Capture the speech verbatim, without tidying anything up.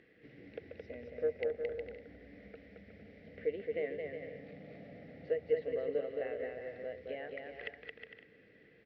Sand's purple. Pretty thin. It's like this one, but a little fatter. But yeah.